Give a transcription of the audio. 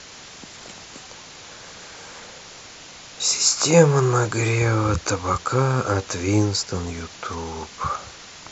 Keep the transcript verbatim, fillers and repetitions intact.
система нагрева табака от винстон ютуб